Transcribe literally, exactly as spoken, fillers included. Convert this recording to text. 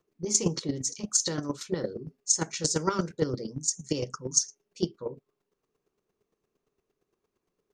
This includes external flow, such as around buildings, vehicles, people.